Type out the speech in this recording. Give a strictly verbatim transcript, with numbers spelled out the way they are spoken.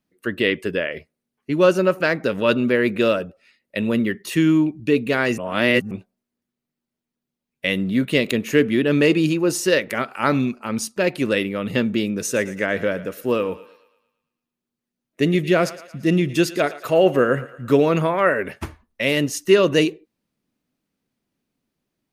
for Gabe today. He wasn't effective, wasn't very good. And when you're two big guys and you can't contribute, and maybe he was sick. I, I'm I'm speculating on him being the second guy who had the flu. Then you've just then you just got Culver going hard, and still they